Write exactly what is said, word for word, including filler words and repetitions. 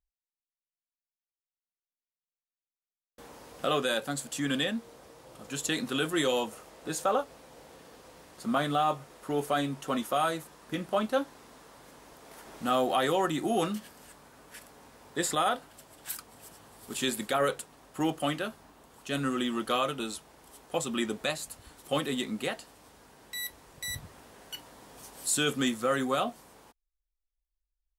Hello there, thanks for tuning in. I've just taken delivery of this fella. It's a Minelab Profine twenty-five pinpointer. Now I already own this lad, which is the Garrett Pro Pointer, generally regarded as possibly the best pointer you can get. Served me very well.